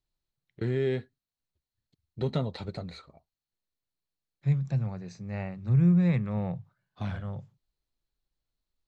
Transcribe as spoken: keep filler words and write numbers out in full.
ええ、どんなの食べたんですか？食べたのはですね、ノルウェーの、はい。あの、